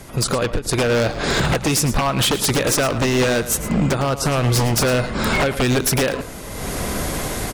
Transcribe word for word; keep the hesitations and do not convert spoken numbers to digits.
And Scotty put together a, a decent partnership to get us out the uh, the hard times, and uh, hopefully look to get